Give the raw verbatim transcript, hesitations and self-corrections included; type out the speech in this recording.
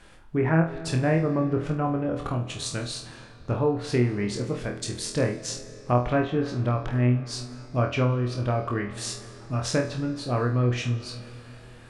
We have, to name among the phenomena of consciousness, the whole series of affective states, our pleasures and our pains, our joys and our griefs, our sentiments, our emotions,